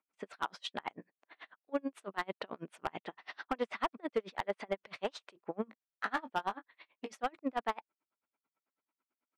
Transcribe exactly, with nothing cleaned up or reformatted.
jetzt rausschneiden und so weiter und so weiter. Und es hat natürlich alles seine Berechtigung, aber wir sollten dabei